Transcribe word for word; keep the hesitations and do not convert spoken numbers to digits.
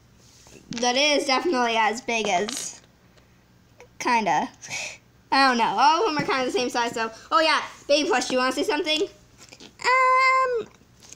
That is definitely as big as, kinda. I don't know. All of them are kind of the same size, so. Oh yeah, Baby Plush, do you want to say something? Um,